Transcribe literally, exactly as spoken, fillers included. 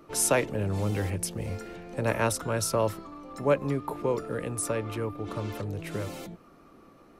Excitement and wonder hits me, and I ask myself, what new quote or inside joke will come from the trip?